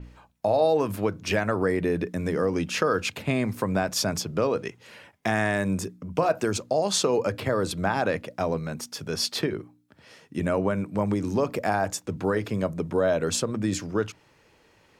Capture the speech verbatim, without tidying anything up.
all of what generated in the early church came from that sensibility. And but there's also a charismatic element to this too. You know, when when we look at the breaking of the bread or some of these rich